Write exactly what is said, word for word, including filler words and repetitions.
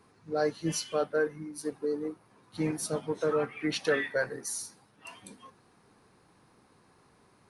Like his father, he is a very keen supporter of Crystal Palace.